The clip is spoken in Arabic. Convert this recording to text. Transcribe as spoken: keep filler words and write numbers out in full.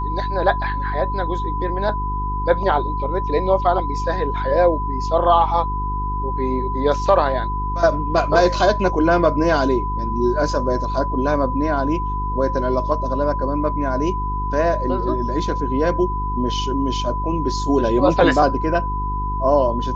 ان احنا لا، احنا حياتنا جزء كبير منها مبني على الانترنت، لان هو فعلا بيسهل الحياه وبيسرعها وبي- وبييسرها يعني. ب- بقت بس حياتنا كلها مبنيه عليه، يعني للاسف بقت الحياه كلها مبنيه عليه، وبقت العلاقات اغلبها كمان مبنيه عليه. بالظبط. فالعيشه في غيابه مش مش هتكون بالسهوله، مش هي تبقى ممكن سلسه. بعد كده اه مش